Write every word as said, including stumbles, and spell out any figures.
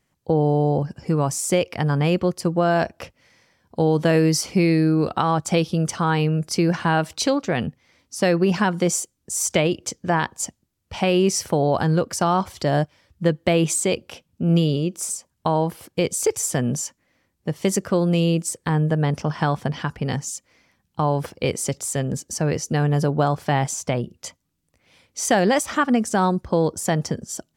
or who are sick and unable to work, or those who are taking time to have children. So we have this state that pays for and looks after the basic needs of its citizens, the physical needs and the mental health and happiness of its citizens. So it's known as a welfare state. So let's have an example sentence